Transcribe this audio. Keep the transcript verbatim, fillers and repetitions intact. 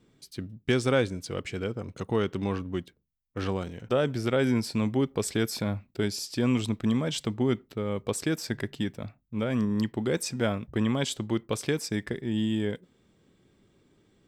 Без разницы вообще, да, там, какое это может быть желание? Да, без разницы, но будут последствия. То есть тебе нужно понимать, что будут э, последствия какие-то, да, не пугать себя, понимать, что будут последствия, и, и